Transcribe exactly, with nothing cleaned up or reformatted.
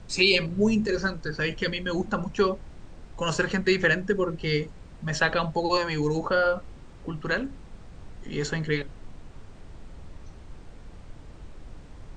Sí, es muy interesante. Sabéis que a mí me gusta mucho conocer gente diferente porque me saca un poco de mi burbuja cultural y eso es increíble.